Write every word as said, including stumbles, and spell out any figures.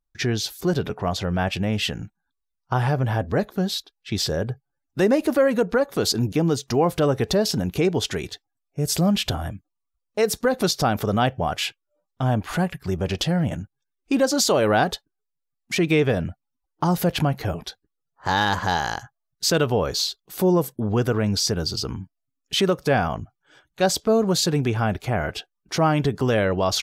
pictures flitted across her imagination. "I haven't had breakfast," she said. "They make a very good breakfast in Gimlet's Dwarf Delicatessen in Cable Street." "It's lunchtime." "It's breakfast time for the night watch." "I am practically vegetarian." "He does a soy rat." She gave in. "I'll fetch my coat." "Ha ha," said a voice, full of withering cynicism. She looked down. Gaspode was sitting behind Carrot, trying to glare while